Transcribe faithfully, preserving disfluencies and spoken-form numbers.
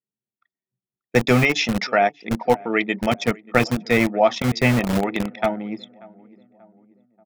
The donation tract incorporated much of present-day Washington and Morgan counties.